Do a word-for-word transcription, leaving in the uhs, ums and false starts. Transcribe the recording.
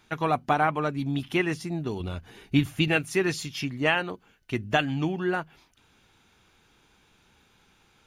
con la parabola di Michele Sindona, il finanziere siciliano che dal nulla